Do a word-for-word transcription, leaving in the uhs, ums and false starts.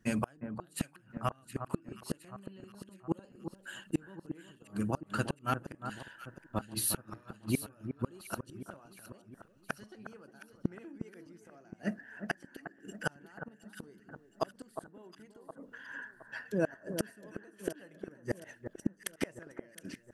भाई कुछ सेकंड हाँ बिल्कुल एक सेकंड में लगेगा तो पूरा इवोपोरेट हो जाएगा। बहुत खतरनाक है भाई साहब। ये बड़ी अजीब सवाल है। अच्छा चल ये बता, मेरे भी एक अजीब सवाल आ रहा है। अच्छा तू रात में तू सोए और तू सुबह उठी तो तो सुबह उठे तो लड़की बन जाए, कैसा लगेगा?